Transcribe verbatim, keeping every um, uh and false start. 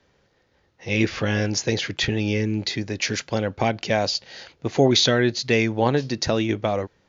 Hey friends, thanks for tuning in to the Church Planter Podcast. Before we started today, wanted to tell you about a